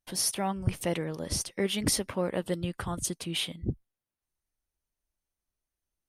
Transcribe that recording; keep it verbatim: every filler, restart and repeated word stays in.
was strongly Federalist, urging support of the new constitution.